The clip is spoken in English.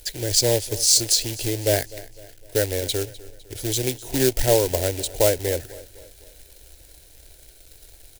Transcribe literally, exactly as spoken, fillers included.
To myself, since he came back, Graham answered, if there's any queer power behind his quiet manner.